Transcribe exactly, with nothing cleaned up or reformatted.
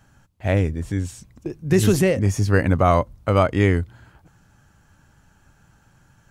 hey, this is this, this was it. This is written about about you.